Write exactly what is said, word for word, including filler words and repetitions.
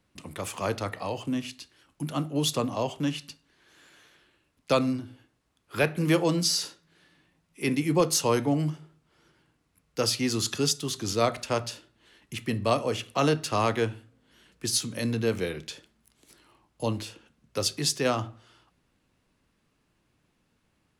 am Karfreitag auch nicht und an Ostern auch nicht, dann retten wir uns in die Überzeugung, dass Jesus Christus gesagt hat, ich bin bei euch alle Tage bis zum Ende der Welt. Und das ist er